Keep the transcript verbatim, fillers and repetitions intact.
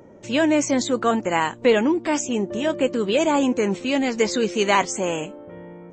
acciones en su contra, pero nunca sintió que tuviera intenciones de suicidarse.